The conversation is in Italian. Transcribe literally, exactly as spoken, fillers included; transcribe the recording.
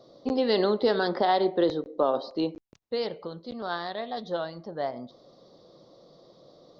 quindi venuti a mancare i presupposti per continuare la joint venture.